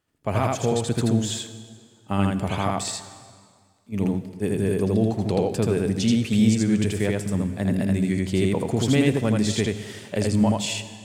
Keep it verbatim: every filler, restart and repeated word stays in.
perhaps hospitals, and perhaps, you know, the, the, the local doctor, the, the G Ps, we would refer to them in, in the U K. But of course, medical industry is much